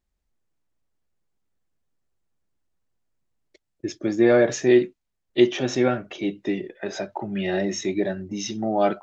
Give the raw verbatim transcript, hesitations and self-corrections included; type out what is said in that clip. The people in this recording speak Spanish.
Después de haberse hecho ese banquete, esa comida de ese grandísimo barco,